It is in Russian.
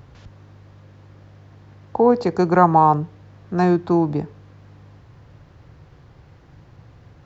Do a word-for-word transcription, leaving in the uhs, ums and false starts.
котик игроман на ютубе